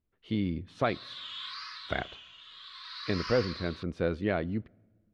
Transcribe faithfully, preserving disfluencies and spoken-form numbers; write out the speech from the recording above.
he cites that in the present tense and says, yeah, you